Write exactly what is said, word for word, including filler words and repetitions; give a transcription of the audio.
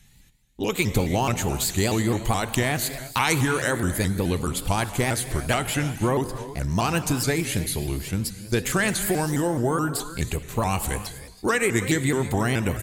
Looking to launch or scale your podcast? I Hear Everything delivers podcast production, growth, and monetization solutions that transform your words into profit. Ready to give your brand a